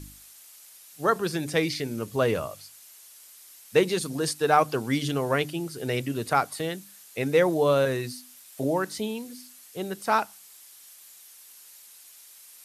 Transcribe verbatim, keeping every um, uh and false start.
representation in the playoffs. They just listed out the regional rankings and they do the top ten. And there was four teams in the top